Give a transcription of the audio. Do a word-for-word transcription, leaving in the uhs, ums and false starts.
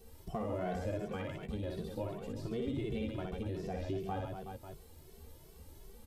part where I said my penis was four inches. So maybe you think my penis is actually five